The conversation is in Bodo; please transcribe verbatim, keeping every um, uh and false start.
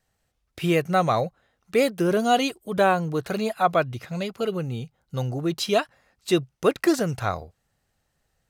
भियेटनामआव बे दोरोङारि उदां बोथोरनि आबाद दिखांनाय फोरबोनि नंगुबैथिया जोबोद गोजोनथाव!